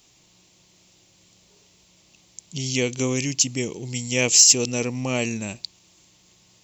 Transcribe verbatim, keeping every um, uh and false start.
я говорю тебе у меня все нормально